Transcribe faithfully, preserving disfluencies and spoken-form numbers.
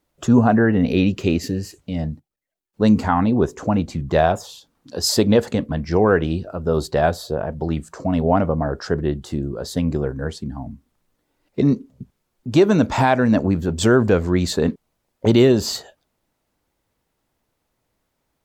two hundred eighty cases in Linn County with twenty-two deaths. A significant majority of those deaths, I believe twenty-one of them, are attributed to a singular nursing home. And given the pattern that we've observed of recent, it is